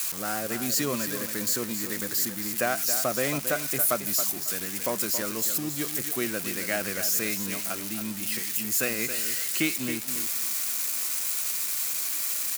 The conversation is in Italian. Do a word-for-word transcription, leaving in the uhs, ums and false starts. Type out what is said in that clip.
La revisione delle pensioni di reversibilità spaventa e fa discutere. L'ipotesi allo studio è quella di legare l'assegno all'indice I S E E che nel